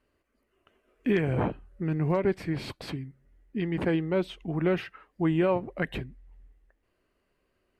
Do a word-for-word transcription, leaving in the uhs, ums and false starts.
Ih, menhu ara tt-yesseqsin, imi tayemmat ulac wiyaḍ akken.